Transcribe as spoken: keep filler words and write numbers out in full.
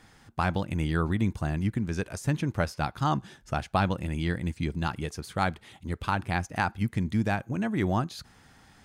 Bible in a Year reading plan, you can visit ascensionpress.com slash Bible in a Year. And if you have not yet subscribed in your podcast app, you can do that whenever you want. Just